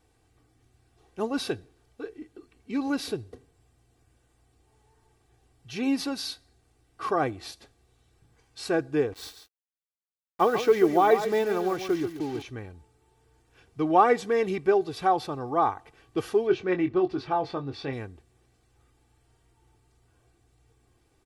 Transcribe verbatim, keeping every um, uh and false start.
Now listen, you listen. Jesus Christ said this. I want to show you a wise man and I want to show you a foolish man. The wise man, he built his house on a rock. The foolish man, he built his house on the sand.